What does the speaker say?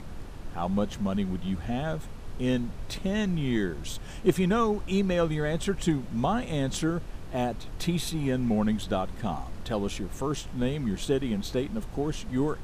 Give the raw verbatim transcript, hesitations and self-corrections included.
How much money would you have in ten years? If you know, email your answer to myanswer at t c n mornings dot com. Tell us your first name, your city and state, and of course your